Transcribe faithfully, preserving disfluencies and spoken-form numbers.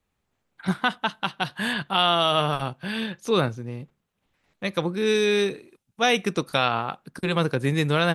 ああ、そうなんですね。なんか僕、バイクとか車とか全然乗らな